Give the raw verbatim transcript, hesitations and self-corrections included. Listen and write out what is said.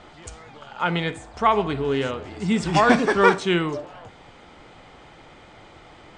I mean, it's probably Julio. He's hard to throw to.